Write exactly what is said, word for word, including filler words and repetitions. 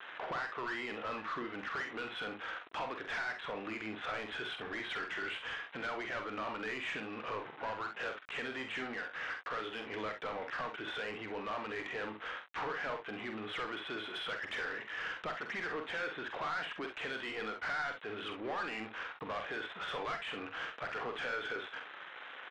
quackery and unproven treatments and public attacks on leading scientists and researchers. And now we have the nomination of Robert F. Kennedy Junior President-elect Donald Trump is saying he will nominate him for Health and Human Services Secretary. Doctor Peter Hotez has clashed with Kennedy in the past and is warning about his selection. Doctor Hotez has